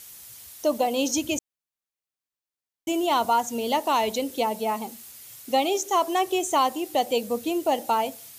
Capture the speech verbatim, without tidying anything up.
तो गणेश जी के दिन आवास मेला का आयोजन किया गया है। गणेश स्थापना के साथ ही प्रत्येक बुकिंग पर पाए